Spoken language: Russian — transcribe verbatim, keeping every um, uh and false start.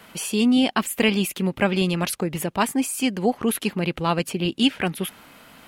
В спасении австралийским управлением морской безопасности двух русских мореплавателей и французских